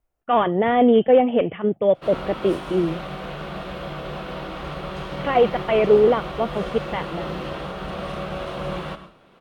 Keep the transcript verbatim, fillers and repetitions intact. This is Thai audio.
ก่อนหน้านี้ก็ยังเห็นทำตัวปกติดีใครจะไปรู้หลักว่าเขาคิดแบบนั้น